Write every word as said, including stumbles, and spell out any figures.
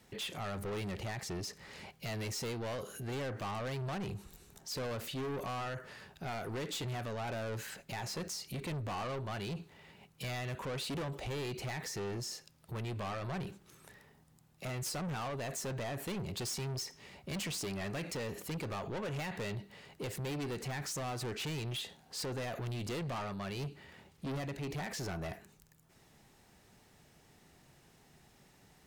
which are avoiding their taxes, and they say, well, they are borrowing money. So if you are uh, rich and have a lot of assets, you can borrow money, and of course you don't pay taxes when you borrow money. And somehow that's a bad thing. It just seems interesting. I'd like to think about what would happen if maybe the tax laws were changed so that when you did borrow money, you had to pay taxes on that.